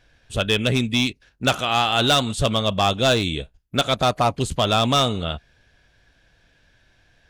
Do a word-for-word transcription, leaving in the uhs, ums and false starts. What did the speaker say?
sa din na hindi nakaalam sa mga bagay, nakatatapos pa lamang